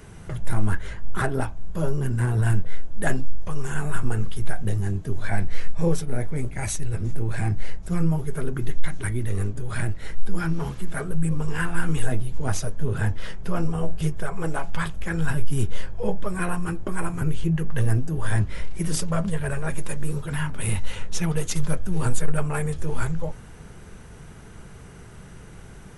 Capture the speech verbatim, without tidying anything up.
Pertama adalah pengenalan dan pengalaman kita dengan Tuhan. Oh saudaraku yang kasih dalam Tuhan, Tuhan mau kita lebih dekat lagi dengan Tuhan. Tuhan mau kita lebih mengalami lagi kuasa Tuhan. Tuhan mau kita mendapatkan lagi oh pengalaman-pengalaman hidup dengan Tuhan. Itu sebabnya kadang-kadang kita bingung, kenapa ya saya udah cinta Tuhan, saya udah melayani Tuhan, kok